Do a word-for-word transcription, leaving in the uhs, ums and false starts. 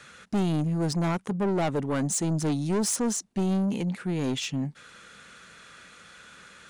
being who is not the beloved one seems a useless being in creation.